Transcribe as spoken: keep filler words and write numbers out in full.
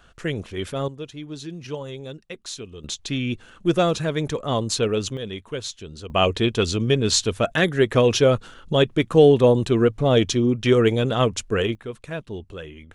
Brinkley found that he was enjoying an excellent tea without having to answer as many questions about it as a Minister for Agriculture might be called on to reply to during an outbreak of cattle plague.